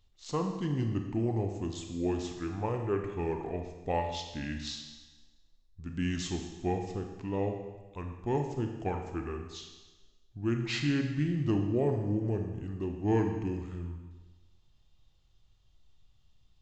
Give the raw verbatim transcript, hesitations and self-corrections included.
Something in the tone of his voice reminded her of past days, the days of perfect love and perfect confidence, when she had been the one woman in the world to him.